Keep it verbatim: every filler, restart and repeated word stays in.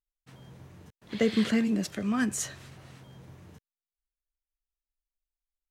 They've been planning this for months.